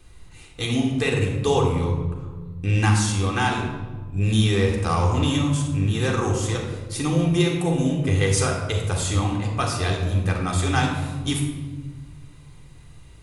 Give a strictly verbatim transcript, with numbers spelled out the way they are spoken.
en un territorio nacional ni de Estados Unidos ni de Rusia, sino un bien común que es esa Estación Espacial Internacional, y